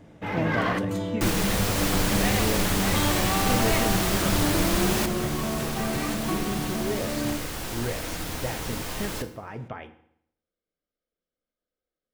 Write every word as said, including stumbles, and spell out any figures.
Risk that's intensified by